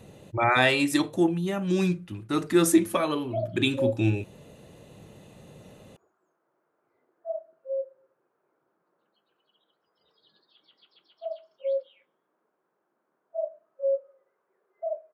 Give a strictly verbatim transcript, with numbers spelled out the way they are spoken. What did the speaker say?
Mas eu comia muito. Tanto que eu sempre falo, brinco com.